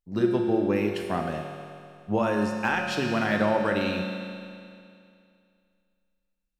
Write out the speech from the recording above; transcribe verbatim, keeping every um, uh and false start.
livable wage from it was actually when I had already